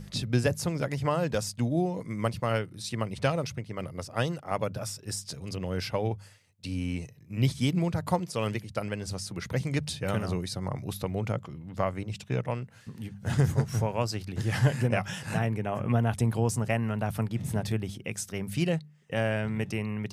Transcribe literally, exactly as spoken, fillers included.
Besetzung, sag ich mal, dass du, manchmal ist jemand nicht da, dann springt jemand anders ein, aber das ist unsere neue Show, die nicht jeden Montag kommt, sondern wirklich dann, wenn es was zu besprechen gibt. Ja, genau. Also ich sag mal, am Ostermontag war wenig Triathlon. Voraussichtlich, ja, genau. Ja. Nein, genau, immer nach den großen Rennen und davon gibt es natürlich extrem viele äh, mit den mit